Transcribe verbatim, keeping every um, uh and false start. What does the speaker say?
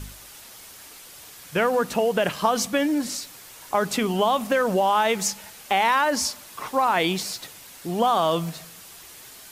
There we're told that husbands are to love their wives as Christ loved